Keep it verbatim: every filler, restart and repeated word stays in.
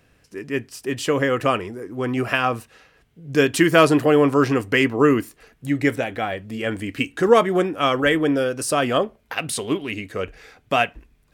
It's it's Shohei Ohtani. When you have the two thousand twenty-one version of Babe Ruth, you give that guy the M V P. Could Robbie win, uh, Ray win the, the Cy Young? Absolutely he could. But